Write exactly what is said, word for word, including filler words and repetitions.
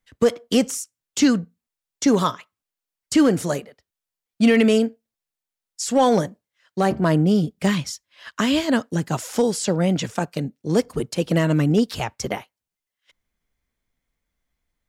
but it's too, too high, too inflated. You know what I mean? Swollen, like my knee. Guys, I had a, like a full syringe of fucking liquid taken out of my kneecap today.